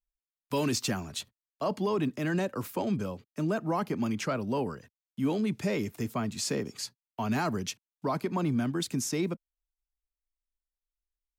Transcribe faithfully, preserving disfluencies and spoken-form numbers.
Bonus challenge. Upload an internet or phone bill and let Rocket Money try to lower it. You only pay if they find you savings. On average, Rocket Money members can save